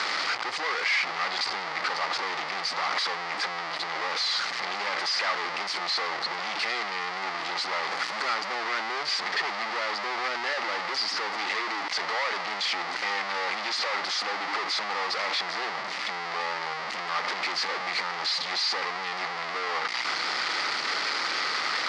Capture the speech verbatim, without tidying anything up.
they flourish. You know, I just think because I played against Doc so many times in the West, and he had to scout it against me. So when he came in, he was just like, you guys don't run this, you guys don't run that. Like, this is stuff we hated to guard against you. And uh, he just started to slowly put some of those actions in. And, uh, you know, I think it's helped me kind of just settle in even more.